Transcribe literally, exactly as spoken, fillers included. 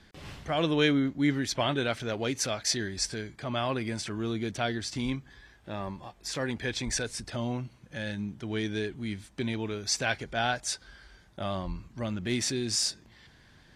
Proud of the way we, we've responded after that White Sox series to come out against a really good Tigers team. Um, starting pitching sets the tone, and the way that we've been able to stack at bats, um, run the bases.